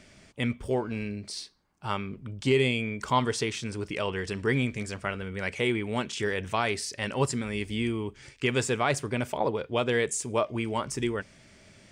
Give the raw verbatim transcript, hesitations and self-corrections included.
important um, getting conversations with the elders and bringing things in front of them and being like, hey, we want your advice. And ultimately, if you give us advice, we're going to follow it, whether it's what we want to do or